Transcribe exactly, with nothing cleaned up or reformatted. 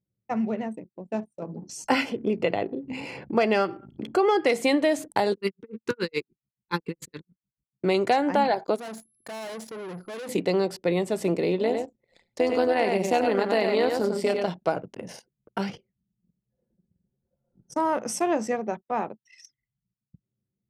Tan buenas esposas somos. Ay, literal. Bueno, ¿cómo te sientes al respecto de a crecer? Me encanta, Ay. las cosas cada vez son mejores y tengo experiencias increíbles. Estoy en contra de crecer, me mata de miedo, son ciertas partes. Ay. Son solo ciertas partes.